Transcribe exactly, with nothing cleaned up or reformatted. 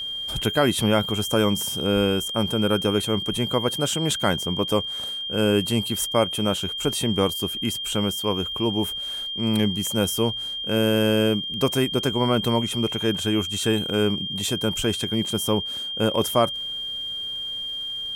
czekaliśmy. Ja, korzystając z anteny radiowej, chciałbym podziękować naszym mieszkańcom, bo to dzięki wsparciu naszych przedsiębiorców i z przemysłowych klubów biznesu do, tej, do tego momentu mogliśmy doczekać, że już dzisiaj, dzisiaj te przejścia graniczne są otwarte.